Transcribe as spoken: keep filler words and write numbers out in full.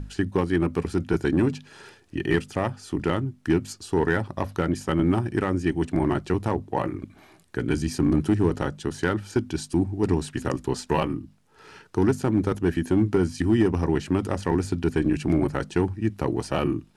ሲጓዙ የነበሩ ስደተኞች የኤርትራ፣ ሱዳን፣ ግብጽ፣ ሶሪያ፣ አፍጋኒስታንና ኢራን ዜጎች መሆናቸው ታውቋል። ከነዚህ ስምንቱ ህይወታቸው ሲያልፍ ስድስቱ ወደ ሆስፒታል ተወስደዋል። ከሁለት ሳምንታት በፊትም በዚሁ የባህር ወሽመጥ አስራ ሁለት ስደተኞች መሞታቸው ይታወሳል።